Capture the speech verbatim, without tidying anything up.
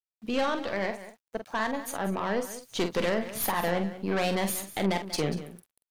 Beyond Earth, the planets are Mars, Jupiter, Saturn, Uranus, and Neptune.